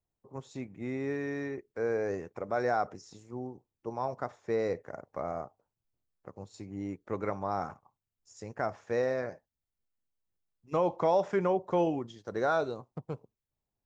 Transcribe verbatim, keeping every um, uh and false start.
conseguir é, trabalhar, preciso tomar um café, cara, para para conseguir programar. Sem café, no coffee, no code, tá ligado?